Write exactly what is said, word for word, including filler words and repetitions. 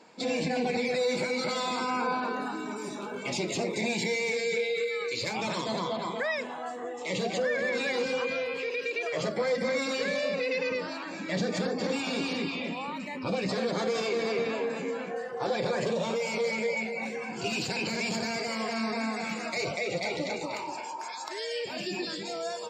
একশো ছত্রিশে একশো চৌত্রিশ একশো পঁয়ত্রিশ একশো ছত্রিশ আবার চালু হবে আবার খেলা শুরু হবে তিরিশ